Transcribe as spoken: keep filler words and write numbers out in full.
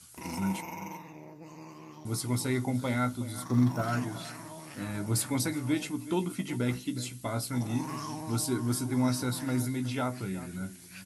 né? Tipo, você consegue acompanhar todos os comentários, é, você consegue ver tipo, todo o feedback que eles te passam ali, você, você tem um acesso mais imediato a ele, né?